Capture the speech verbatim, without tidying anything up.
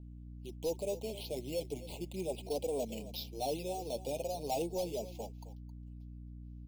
Hipòcrates seguia el principi dels quatre elements: l'aire, la terra, l'aigua i el foc.